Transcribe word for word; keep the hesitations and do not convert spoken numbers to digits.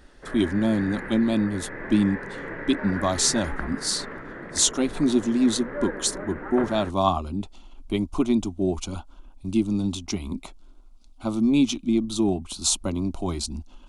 We have known that when men have been bitten by serpents, the scrapings of leaves of books that were brought out of Ireland, being put into water and given them to drink, have immediately absorbed the spreading poison